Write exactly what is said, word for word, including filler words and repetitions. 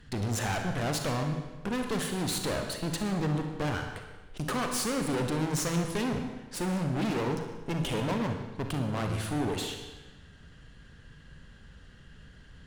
His hat and passed on, but after a few steps he turned and looked back. He caught Sylvia doing the same thing, so he wheeled and came on, looking mighty foolish.